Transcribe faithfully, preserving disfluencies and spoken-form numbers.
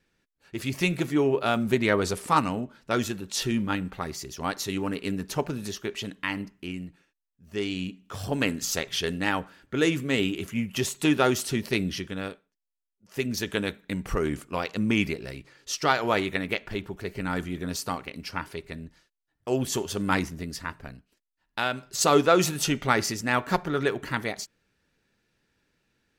If you think of your um, video as a funnel, those are the two main places, right? So you want it in the top of the description and in the comments section. Now, believe me, if you just do those two things, you're going to things are going to improve, like immediately. Straight away, you're going to get people clicking over. You're going to start getting traffic and all sorts of amazing things happen. Um, so those are the two places. Now, a couple of little caveats.